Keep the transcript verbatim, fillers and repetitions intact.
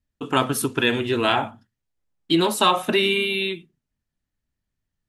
do próprio Supremo de lá e não sofre